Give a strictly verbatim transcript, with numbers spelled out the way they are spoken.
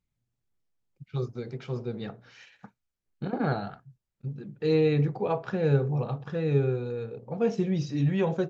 quelque chose de, quelque chose de bien. Ah. Et du coup, après, euh, voilà, après, euh, en vrai, c'est lui, c'est lui, en fait,